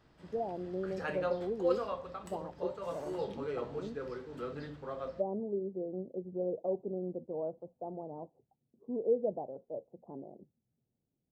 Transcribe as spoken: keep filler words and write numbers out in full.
Then lean into the belief that it's them. Them leaving is really opening the door for someone else who is a better fit to come in.